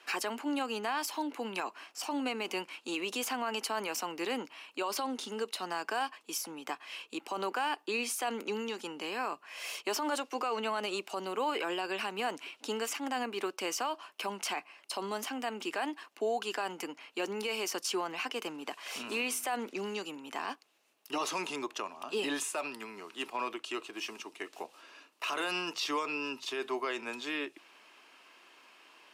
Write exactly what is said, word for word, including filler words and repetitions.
가정폭력이나 성폭력, 성매매 등 이 위기 상황에 처한 여성들은 여성 긴급 전화가 있습니다. 이 번호가 일삼육육인데요. 여성가족부가 운영하는 이 번호로 연락을 하면 긴급 상담을 비롯해서 경찰, 전문 상담기관, 보호기관 등 연계해서 지원을 하게 됩니다. 음. 일삼육육입니다. 여성 긴급전화 예. 일삼육육 이 번호도 기억해 두시면 좋겠고 다른 지원 제도가 있는지